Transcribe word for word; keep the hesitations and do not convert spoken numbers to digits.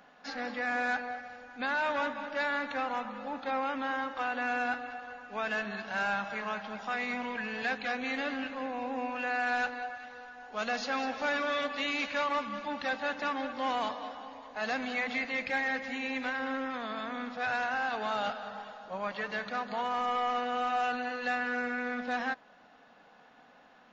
سجى ما ودعك ربك وما قلى وللآخرة خير لك من الأولى ولسوف يعطيك ربك فترضى ألم يجدك يتيما فآوى ووجدك ضالا فهدى